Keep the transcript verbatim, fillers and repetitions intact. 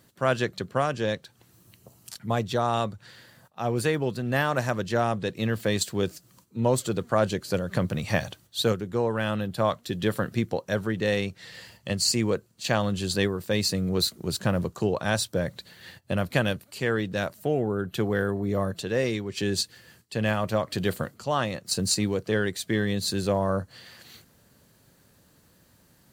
project to project, my job, I was able to now to have a job that interfaced with most of the projects that our company had. So to go around and talk to different people every day and see what challenges they were facing was was kind of a cool aspect. And I've kind of carried that forward to where we are today, which is to now talk to different clients and see what their experiences are.